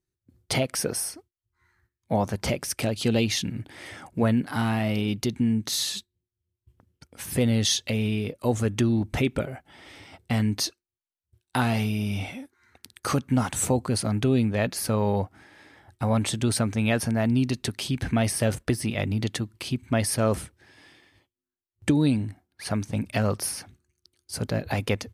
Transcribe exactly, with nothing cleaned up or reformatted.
taxes or the tax calculation when I didn't finish a overdue paper, and I could not focus on doing that, so I wanted to do something else, and I needed to keep myself busy. I needed to keep myself doing something else so that I get